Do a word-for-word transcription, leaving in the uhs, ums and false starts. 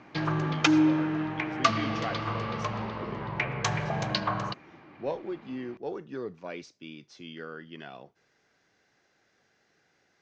What would you what would your advice be to your, you know,